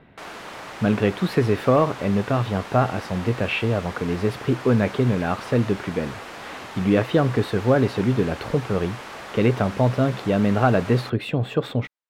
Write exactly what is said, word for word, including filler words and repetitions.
Malgré tous ses efforts, elle ne parvient pas à s'en détacher avant que les esprits Onake ne la harcèlent de plus belle. Il lui affirme que ce voile est celui de la tromperie, qu'elle est un pantin qui amènera la destruction sur son chemin.